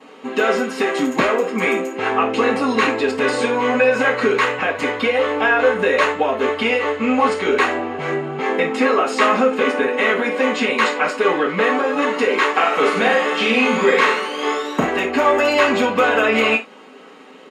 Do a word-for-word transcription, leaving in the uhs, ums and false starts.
Doesn't sit too well with me. I plan to leave just as soon as I could. Had to get out of there while the getting was good. Until I saw her face, then everything changed. I still remember the day I first met Jean Grey. They call me Angel, but I ain't.